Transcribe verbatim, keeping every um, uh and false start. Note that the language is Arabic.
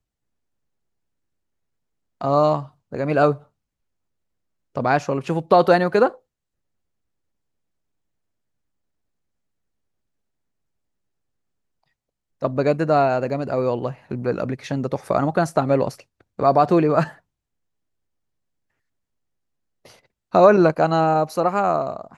اه ده جميل قوي. طب عاش والله، بتشوفوا بطاقته يعني وكده. طب بجد ده ده جامد قوي والله، ال- الابليكيشن ده تحفه، انا ممكن استعمله اصلا. يبقى ابعتولي بقى. هقول لك انا بصراحه،